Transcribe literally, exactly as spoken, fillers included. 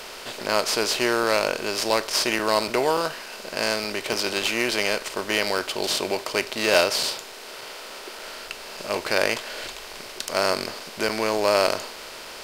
Now it says here uh, it has locked the C D ROM door, and because it is using it for VMware Tools, so we'll click yes. Okay. Um, then we'll uh,